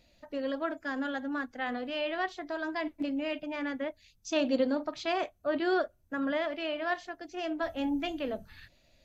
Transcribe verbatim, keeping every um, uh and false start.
കുപ്പികൾ കൊടുക്കുക എന്നുള്ളത് മാത്രമാണ്. ഒരു ഏഴു വർഷത്തോളം കണ്ടിന്യൂ ആയിട്ട് ഞാനത് ചെയ്തിരുന്നു. പക്ഷെ ഒരു നമ്മള് ഒരു ഏഴു വർഷമൊക്കെ ചെയ്യുമ്പോൾ എന്തെങ്കിലും